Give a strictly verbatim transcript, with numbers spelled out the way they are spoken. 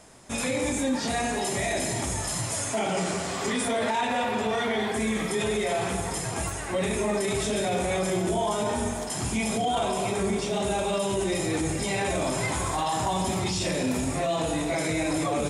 Ladies and gentlemen, Mister Adam Werner-T-Villa, for the information of everyone, he won in the regional level with the piano uh, competition held in Cagayan de Oro.